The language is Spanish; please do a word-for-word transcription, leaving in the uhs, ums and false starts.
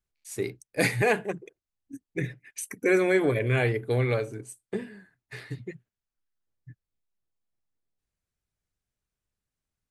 Sí. Es que tú eres muy buena, oye, ¿cómo lo haces?